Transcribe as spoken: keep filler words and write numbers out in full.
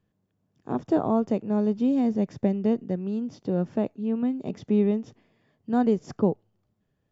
after all technology has expanded the means to affect human experience not its scope